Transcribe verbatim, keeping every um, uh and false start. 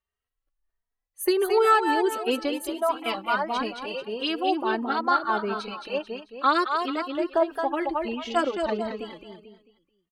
Xinhua news એજન્સીનો અહેવાલ છે કે એવું માનવામાં આવે છે કે આગ ઇલેક્ટ્રિકલ ફોલ્ટથી શરૂ થઈ હતી.